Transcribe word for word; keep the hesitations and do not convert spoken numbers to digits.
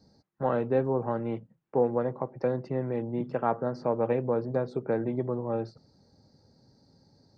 مائده برهانی به عنوان کاپیتان تیم ملی که قبلا سابقه بازی در سوپرلیگ بلغارستان